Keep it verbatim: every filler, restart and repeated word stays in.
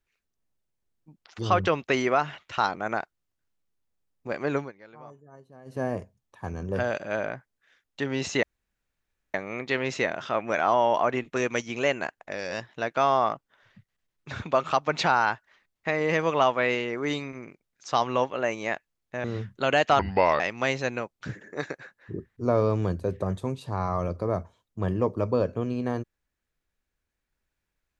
เข้าโจมตีปะฐานนั้นอะเหมือนไม่รู้เหมือนกันหรือใช่เปล่าใช่ใช่ใช่ฐานนั้นเลเออยเออจะมีเสียงจะมีเสียงเขาเหมือนเอาเอาดินปืนมายิงเล่นอ่ะเออแล้วก็บังคับบัญชาให้ให้พวกเราไปวิ่งซ้อมรบอะไรเงี้ยเอออืมเราได้ตอนลำบากไหนไม่สนุก เราเหมือนจะตอนช่วงเช้าแล้วก็แบบเหมือนหลบระเบิดนู่นนี่นั่น